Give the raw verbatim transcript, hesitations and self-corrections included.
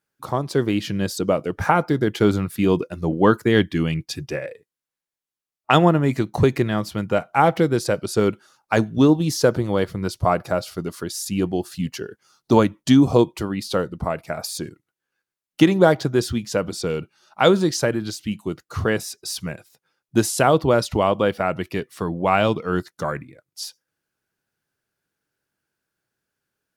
conservationists about their path through their chosen field and the work they are doing today. I want to make a quick announcement that after this episode, I will be stepping away from this podcast for the foreseeable future, though I do hope to restart the podcast soon. Getting back to this week's episode, I was excited to speak with Chris Smith, the Southwest wildlife advocate for Wild Earth Guardians.